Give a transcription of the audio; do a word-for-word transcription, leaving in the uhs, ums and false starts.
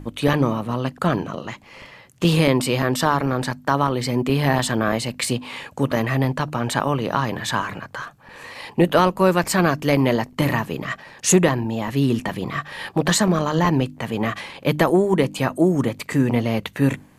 mut janoavalle kannalle. Tihensi hän saarnansa tavallisen tiheäsanaiseksi, kuten hänen tapansa oli aina saarnata. Nyt alkoivat sanat lennellä terävinä, sydämiä viiltävinä, mutta samalla lämmittävinä, että uudet ja uudet kyyneleet pyrkivät